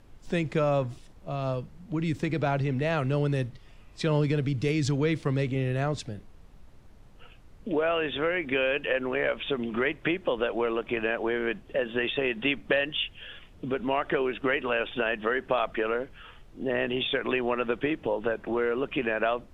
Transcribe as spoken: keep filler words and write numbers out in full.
think of, uh, what do you think about him now, knowing that it's only going to be days away from making an announcement? Well, he's very good, and we have some great people that we're looking at. We have, a, as they say, a deep bench, but Marco was great last night, very popular, and he's certainly one of the people that we're looking at out